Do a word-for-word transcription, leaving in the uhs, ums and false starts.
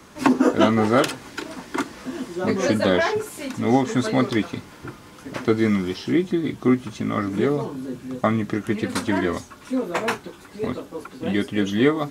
Когда назад. И чуть дальше. Ну, в общем, смотрите. Отодвинули ширитель и крутите нож влево. Он не прекратит идти влево. Вот. Идет идет влево.